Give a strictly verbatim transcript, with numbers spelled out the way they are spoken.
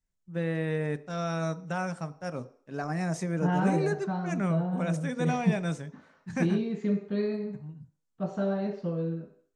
de, estaba, daban Hamtaro. En la mañana sí, pero Ah, terrible ya, temprano, como a las Hamtaro, seis de sí. la mañana, sí. Sí, siempre pasaba eso. eh,